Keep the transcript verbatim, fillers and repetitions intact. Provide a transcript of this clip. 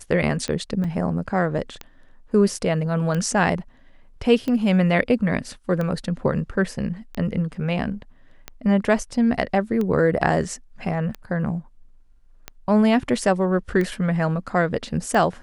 their answers to Mihail Makarovich, who was standing on one side, taking him in their ignorance for the most important person and in command, and addressed him at every word as Pan Colonel. Only after several reproofs from Mihail Makarovich himself